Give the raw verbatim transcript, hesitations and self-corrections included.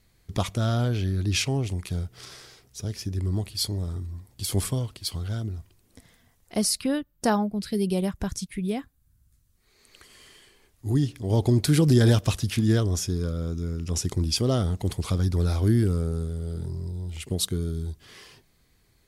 le partage et l'échange. Donc, euh, c'est vrai que c'est des moments qui sont, euh, qui sont forts, qui sont agréables. Est-ce que tu as rencontré des galères particulières ? Oui, on rencontre toujours des galères particulières dans ces, euh, de, dans ces conditions-là. Hein. Quand on travaille dans la rue, euh, je pense que